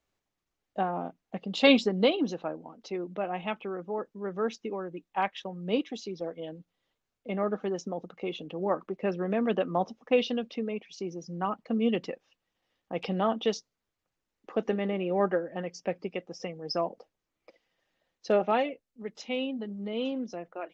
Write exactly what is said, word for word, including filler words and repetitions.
uh, I can change the names if I want to, but I have to rever reverse the order the actual matrices are in in order for this multiplication to work. Because remember that multiplication of two matrices is not commutative. I cannot just put them in any order and expect to get the same result. So if I retain the names I've got